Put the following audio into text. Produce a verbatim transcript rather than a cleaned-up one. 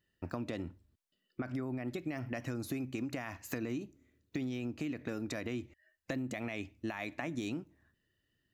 công trình. Mặc dù ngành chức năng đã thường xuyên kiểm tra, xử lý, tuy nhiên khi lực lượng rời đi, tình trạng này lại tái diễn.